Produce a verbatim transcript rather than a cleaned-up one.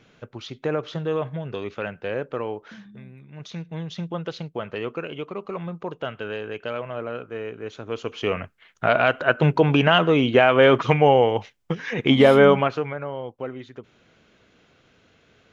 Me pusiste la opción de dos mundos diferentes, ¿eh? Pero Ujú. mm, un cin- un cincuenta cincuenta. Yo creo, yo creo que lo más importante de, de cada una de, la- de, de esas dos opciones. Ha- ha- Hazte un combinado y ya veo cómo, y ya veo más o menos cuál visito.